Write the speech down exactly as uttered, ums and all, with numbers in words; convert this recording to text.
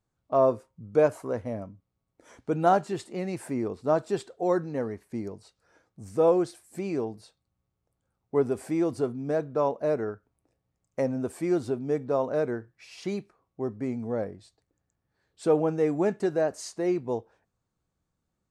of Bethlehem. But not just any fields, not just ordinary fields. Those fields were the fields of Migdal Eder, and in the fields of Migdal Eder, sheep were being raised. So when they went to that stable,